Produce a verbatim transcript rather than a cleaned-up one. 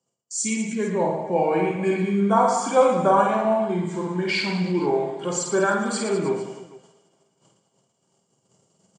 Si impiegò poi nell'Industrial Diamond Information Bureau, trasferendosi a Londra.